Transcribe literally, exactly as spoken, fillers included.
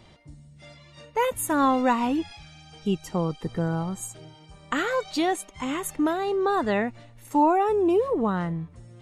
"That's all right," he told the girls. "I'll just ask my mother for a new one."